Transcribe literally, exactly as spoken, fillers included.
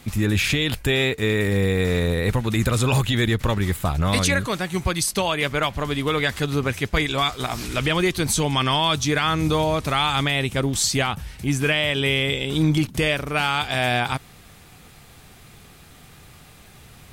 delle scelte e, e proprio dei traslochi veri e propri che fa, no? E ci racconta anche un po' di storia però proprio di quello che è accaduto, perché poi lo, la, l'abbiamo detto insomma, no? Girando tra America, Russia, Israele, Inghilterra, eh,